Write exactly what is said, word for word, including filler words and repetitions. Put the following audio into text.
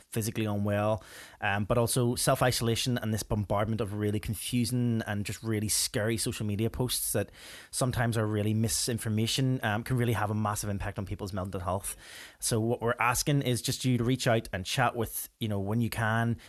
physically unwell, um, but also self-isolation and this bombardment of really confusing and just really scary social media posts that sometimes are really misinformation, um, can really have a massive impact on people's mental health. So what we're asking is just you to reach out and chat with, you know, when you can,